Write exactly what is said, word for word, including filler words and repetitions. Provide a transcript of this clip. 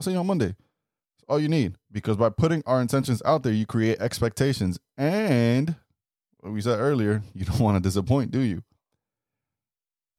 I'll see you on Monday. That's all you need. Because by putting our intentions out there, you create expectations. And what we said earlier, you don't want to disappoint, do you?